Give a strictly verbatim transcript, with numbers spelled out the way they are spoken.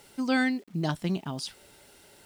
You learn nothing else.